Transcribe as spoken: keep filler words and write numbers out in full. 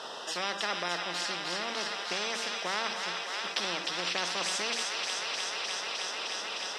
Você vai acabar com segunda, terça, quarta e quinta. Deixar só sexta.